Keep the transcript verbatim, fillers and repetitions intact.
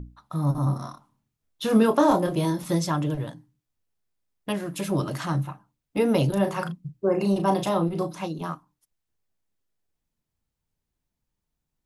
嗯，就是没有办法跟别人分享这个人。但是这是我的看法，因为每个人他可能对另一半的占有欲都不太一样。